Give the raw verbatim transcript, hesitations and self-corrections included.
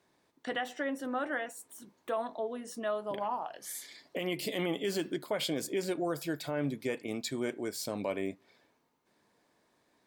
pedestrians and motorists don't always know the yeah. laws. And you can, I mean, is it, the question is, is it worth your time to get into it with somebody